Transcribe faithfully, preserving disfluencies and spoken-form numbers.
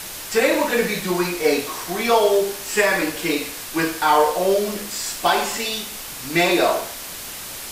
Today we're going to be doing a Creole salmon cake with our own spicy mayo.